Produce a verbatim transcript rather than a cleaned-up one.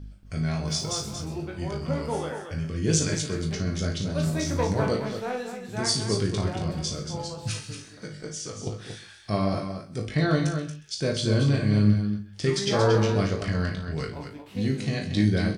analysis. And, a little bit more critical there. Anybody is an expert in transactional Let's analysis anymore, but exactly this is what they talked about in Sedsmith. So uh, the parent steps in and takes charge like a parent would. You can't do that